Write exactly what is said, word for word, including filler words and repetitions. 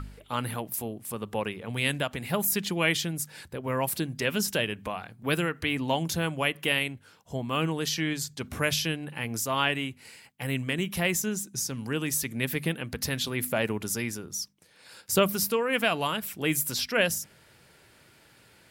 unhelpful for the body, and we end up in health situations that we're often devastated by, whether it be long-term weight gain, hormonal issues, depression, anxiety, and in many cases, some really significant and potentially fatal diseases. So if the story of our life leads to stress,